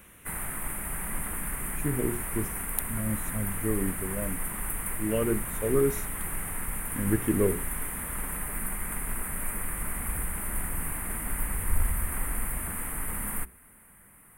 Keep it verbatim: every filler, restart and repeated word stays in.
She hosts alongside Joey Duran, Lauded Solis, and Ricky Lowe.